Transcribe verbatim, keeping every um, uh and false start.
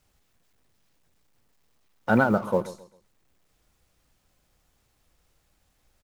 انا لا خالص.